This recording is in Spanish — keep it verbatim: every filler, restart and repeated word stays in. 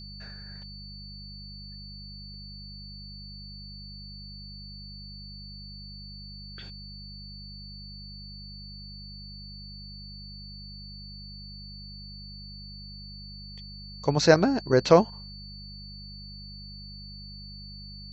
¿Cómo se llama? ¿Reto?